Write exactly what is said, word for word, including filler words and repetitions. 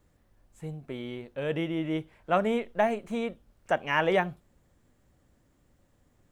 สิ้นปีเออดีดีดีแล้วนี่ได้ที่จัดงานหรือยัง